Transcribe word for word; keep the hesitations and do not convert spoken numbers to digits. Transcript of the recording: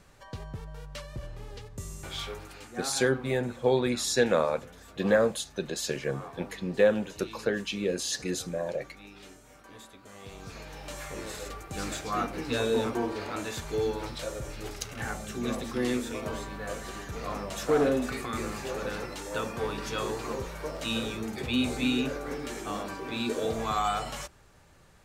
The Serbian Holy Synod denounced the decision and condemned the clergy as schismatic. Young squad together underscore. I have two Instagrams, so you can see that. Um, Twitter, you can find me on Twitter, Dubboy Joe, D U B B, um, B O Y